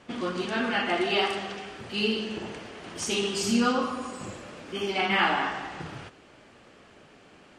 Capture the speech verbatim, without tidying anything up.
Continuar una tarea que se inició desde la nada.